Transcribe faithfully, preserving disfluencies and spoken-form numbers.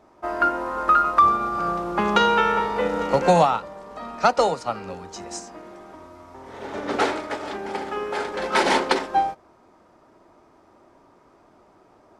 ここは加藤さんの家です。